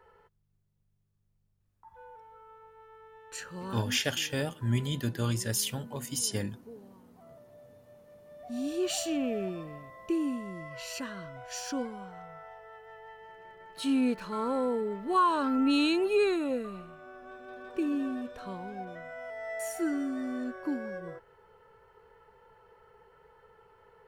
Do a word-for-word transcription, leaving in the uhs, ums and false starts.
aux chercheurs munis d'autorisation officielle.